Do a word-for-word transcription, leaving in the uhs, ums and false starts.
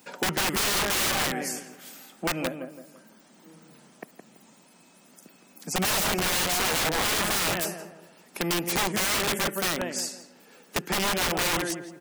would be very nice, wouldn't it? It's amazing that one event can mean two very different things, depending on where you